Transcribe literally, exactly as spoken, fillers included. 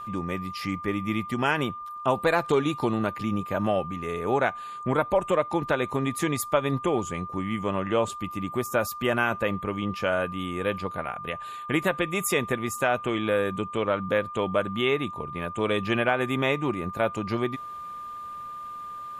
Medici per i diritti umani ha operato lì con una clinica mobile e ora un rapporto racconta le condizioni spaventose in cui vivono gli ospiti di questa spianata in provincia di Reggio Calabria. Rita Pedizzi ha intervistato il dottor Alberto Barbieri, coordinatore generale di Medu, rientrato giovedì.